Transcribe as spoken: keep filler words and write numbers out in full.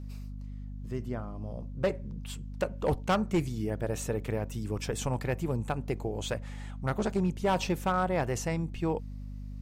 Vediamo, beh, t- ho tante vie per essere creativo, cioè sono creativo in tante cose. Una cosa che mi piace fare, ad esempio,